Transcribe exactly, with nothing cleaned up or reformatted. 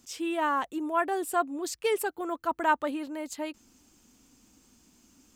छिया! ई मॉडल सब मुश्किलसँ कोनो कपड़ा पहिरने छैक।